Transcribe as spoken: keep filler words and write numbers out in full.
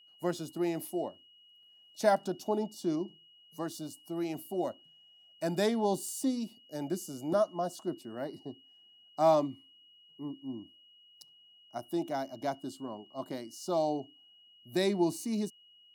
verses three and four. Chapter twenty-two, verses three and four. And they will see, and this is not my scripture, right? um, mm-mm. I think I, I got this wrong. Okay, so they will see his,